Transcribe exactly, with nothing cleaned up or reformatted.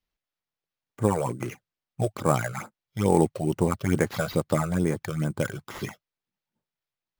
Prologi. Ukraina. Joulukuu tuhatyhdeksänsataaneljäkymmentäyksi.